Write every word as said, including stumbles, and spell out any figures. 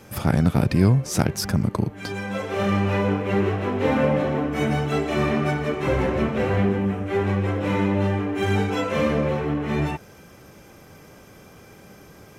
Freien Radio Salzkammergut.